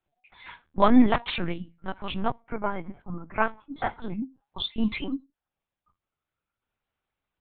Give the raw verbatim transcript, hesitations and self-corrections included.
One luxury that was not provided on the Grand Zeppelin was heating.